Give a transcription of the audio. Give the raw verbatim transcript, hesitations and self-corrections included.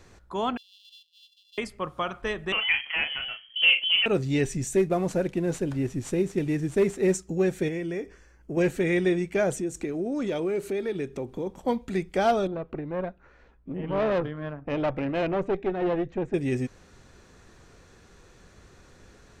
con seis por parte de... dieciséis, vamos a ver quién es el dieciséis, y el dieciséis es U F L, U F L Dica, así es que, uy, a U F L le tocó complicado en la primera. En no, la primera. En la primera, no sé quién haya dicho ese dieciséis.